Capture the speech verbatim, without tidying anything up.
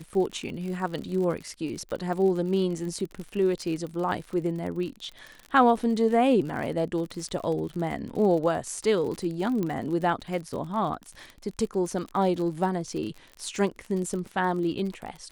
fortune, who haven't your excuse, but have all the means and superfluities of life within their reach, how often do they marry their daughters to old men, or worse still, to young men without heads or hearts, to tickle some idle vanity, strengthen some family interest,